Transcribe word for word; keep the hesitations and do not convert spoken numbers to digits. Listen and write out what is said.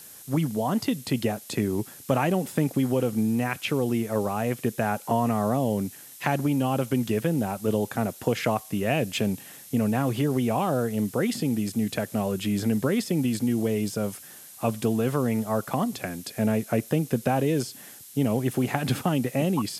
we wanted to get to, but I don't think we would have naturally arrived at that on our own had we not have been given that little kind of push off the edge. And, you know, now here we are embracing these new technologies and embracing these new ways of of delivering our content. And I, I think that that is, you know, if we had to find any